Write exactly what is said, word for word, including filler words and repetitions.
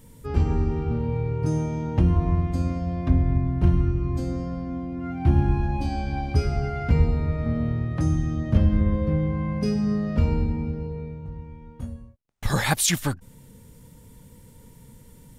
Perhaps you forgot.